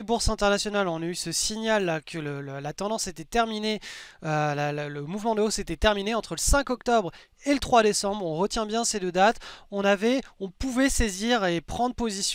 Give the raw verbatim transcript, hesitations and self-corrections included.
bourse internationale, on a eu ce signal là, que le, le, la tendance était terminée, euh, la, la, le mouvement de hausse était terminé entre le cinq octobre et le trois décembre. On retient bien ces deux dates. On avait, on pouvait saisir et prendre position